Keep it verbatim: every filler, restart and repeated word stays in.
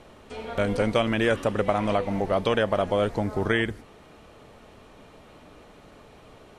El Ayuntamiento de Almería está preparando la convocatoria para poder concurrir.